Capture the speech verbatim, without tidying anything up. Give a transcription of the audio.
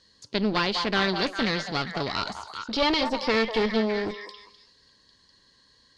And why should our listeners love the Wasp? Jana is a character who